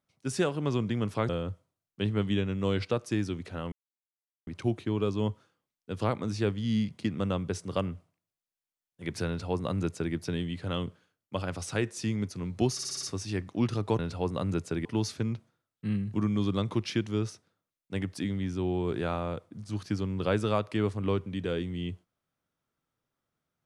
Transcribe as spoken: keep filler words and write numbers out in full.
Das ist ja auch immer so ein Ding, man fragt, äh, wenn ich mal wieder eine neue Stadt sehe, so wie, keine Ahnung, wie Tokio oder so, dann fragt man sich ja, wie geht man da am besten ran? Da gibt es ja eine tausend Ansätze, da gibt es dann irgendwie, keine Ahnung, mach einfach Sightseeing mit so einem Bus, was ich ja ultra gott, eine tausend Ansätze, da los finde, mhm. wo du nur so lang kutschiert wirst. Dann gibt es irgendwie so, ja, such dir so einen Reiseratgeber von Leuten, die da irgendwie